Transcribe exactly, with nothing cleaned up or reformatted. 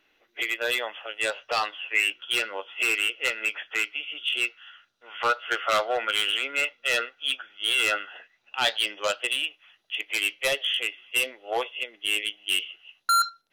передаем с радиостанции Kenwood серии эн икс три тысячи в цифровом режиме эн икс ди эн один два три четыре пять шесть семь восемь девять десять.